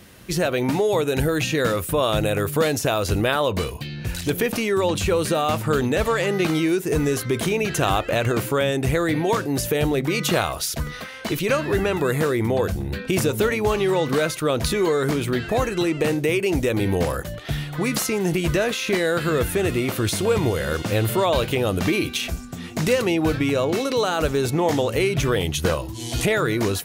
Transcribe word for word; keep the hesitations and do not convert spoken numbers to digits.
She's having more than her share of fun at her friend's house in Malibu. The fifty-year-old shows off her never-ending youth in this bikini top at her friend Harry Morton's family beach house. If you don't remember Harry Morton, he's a thirty-one-year-old restaurateur who's reportedly been dating Demi Moore. We've seen that he does share her affinity for swimwear and frolicking on the beach. Demi would be a little out of his normal age range, though. Harry was